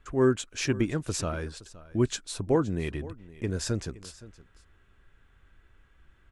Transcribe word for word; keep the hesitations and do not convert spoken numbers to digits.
Which words should be emphasized, which subordinated in a sentence.